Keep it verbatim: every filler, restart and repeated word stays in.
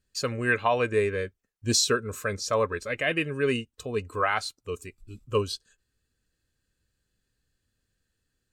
some weird holiday that this certain friend celebrates. Like, I didn't really totally grasp those those